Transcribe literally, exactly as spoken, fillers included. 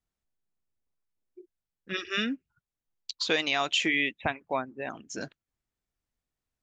嗯哼，所以你要去参观这样子。